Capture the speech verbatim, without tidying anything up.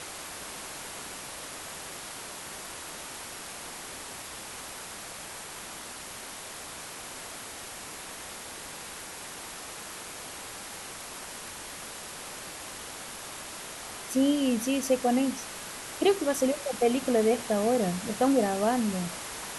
Sí, sí, sé cuál es. Creo que va a salir una película de esta ahora. La están grabando.